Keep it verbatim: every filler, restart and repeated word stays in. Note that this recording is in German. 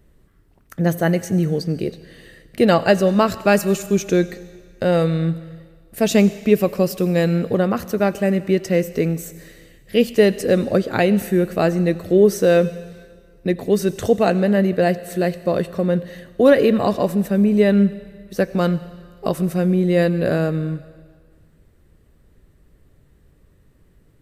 dass da nichts in die Hosen geht. Genau, also macht Weißwurstfrühstück, ähm, verschenkt Bierverkostungen oder macht sogar kleine Biertastings, richtet ähm, euch ein für quasi eine große, eine große Truppe an Männern, die vielleicht, vielleicht bei euch kommen oder eben auch auf ein Familien, wie sagt man, auf ein Familien, ähm,